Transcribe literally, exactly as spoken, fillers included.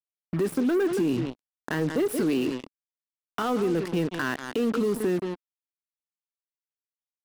disability. And this week, I'll be looking at inclusive